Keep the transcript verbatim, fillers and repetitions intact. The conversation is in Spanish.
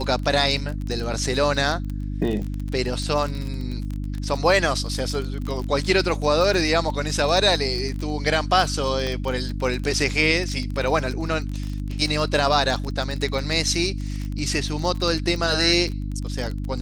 época prime del Barcelona, sí. pero son, son buenos, o sea, son, cualquier otro jugador, digamos, con esa vara le tuvo un gran paso eh, por el por el P S G, sí, pero bueno, uno tiene otra vara justamente con Messi, y se sumó todo el tema de, o sea, cuando